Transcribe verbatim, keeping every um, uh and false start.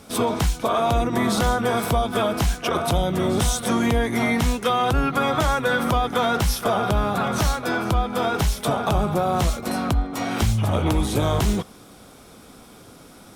تو پر میزنه فقط جات هنوز توی این قلب منه فقط فقط تا ابد هنوزم